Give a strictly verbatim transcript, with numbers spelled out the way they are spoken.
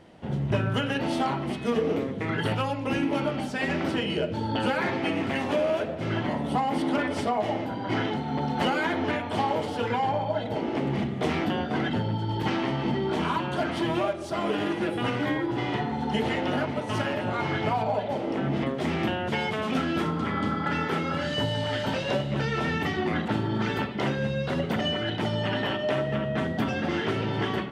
that really chops good. If you don't believe what I'm saying to you, drag me if you would across country song. Drag me across the lawn. I'll cut you wood so easy for you. You can't help but say I'm wrong.